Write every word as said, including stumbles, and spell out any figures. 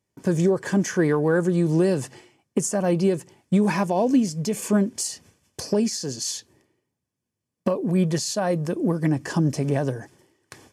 of your country or wherever you live. It's that idea of you have all these different places, but we decide that we're going to come together.